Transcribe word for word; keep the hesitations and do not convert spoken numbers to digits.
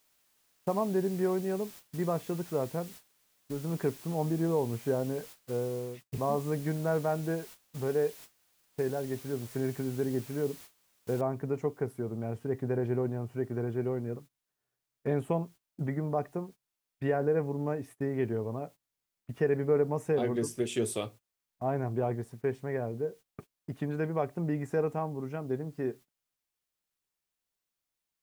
Tamam dedim bir oynayalım. Bir başladık zaten. Gözümü kırptım. on bir yıl olmuş yani. E, bazı günler ben de böyle şeyler geçiriyordum. Sinir krizleri geçiriyordum. Ve rankı da çok kasıyordum. Yani sürekli dereceli oynayalım, sürekli dereceli oynayalım. En son bir gün baktım bir yerlere vurma isteği geliyor bana. Bir kere bir böyle masaya vurdum. Agresifleşiyorsa. Aynen bir agresifleşme geldi. İkincide bir baktım bilgisayara tam vuracağım. Dedim ki